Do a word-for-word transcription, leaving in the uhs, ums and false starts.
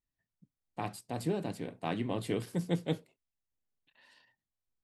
打打球啊，打球啊，打羽毛球。